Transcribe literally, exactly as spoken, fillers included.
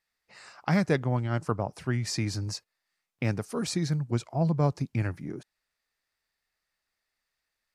I had that going on for about three seasons, and the first season was all about the interviews.